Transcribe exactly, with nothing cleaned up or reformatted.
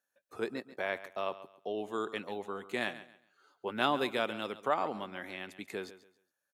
putting it back up over and over again. Well, now they got another problem on their hands because